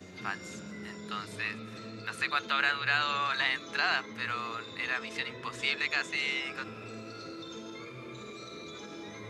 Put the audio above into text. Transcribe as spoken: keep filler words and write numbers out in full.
fans. Entonces, no sé cuánto habrá durado las entradas, pero era misión imposible casi con